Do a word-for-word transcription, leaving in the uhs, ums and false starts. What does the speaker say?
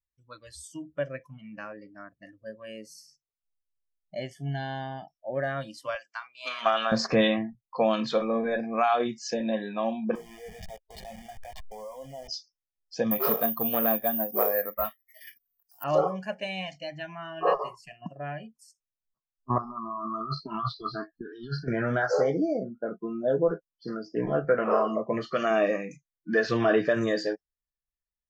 El juego es súper recomendable, la verdad. El juego es es una obra visual también. Mano, es que con solo ver Rabbids en el nombre, se me quitan como las ganas, la verdad. ¿A vos nunca te, te ha llamado la atención los Rabbids? No, no, no, no los conozco. O sea, ellos tenían una serie en Cartoon Network, si no estoy mal, pero no, no conozco nada de, de esos maricas ni de ese.